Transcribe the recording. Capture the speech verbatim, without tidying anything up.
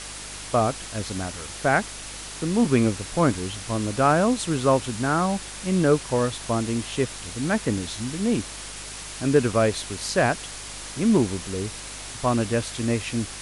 But, as a matter of fact, the moving of the pointers upon the dials resulted now in no corresponding shift of the mechanism beneath, and the device was set, immovably, upon a destination